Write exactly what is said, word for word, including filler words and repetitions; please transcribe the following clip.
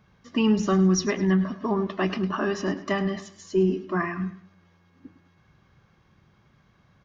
The theme song was written and performed by composer Dennis C. Brown.